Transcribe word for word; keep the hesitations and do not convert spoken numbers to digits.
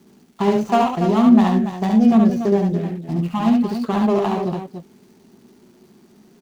I saw a young man standing on the cylinder and trying to scramble out of